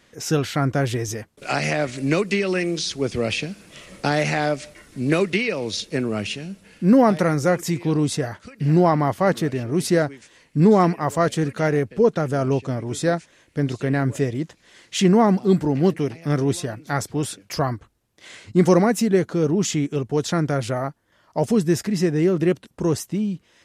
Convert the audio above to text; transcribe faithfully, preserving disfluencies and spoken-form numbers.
să-l șantajeze. I have no dealings with Russia. I have no deals in Russia. Nu am tranzacții cu Rusia, nu am afaceri în Rusia, nu am afaceri care pot avea loc în Rusia, pentru că ne-am ferit, și nu am împrumuturi în Rusia, a spus Trump. Informațiile că rușii îl pot șantaja au fost descrise de el drept prostii